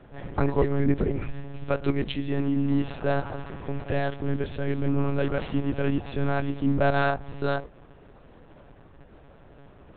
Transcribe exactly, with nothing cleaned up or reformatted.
Ancora uno di prima. Il fatto che ci siano in lista con te alcune persone che vengono dai partiti tradizionali ti imbarazza.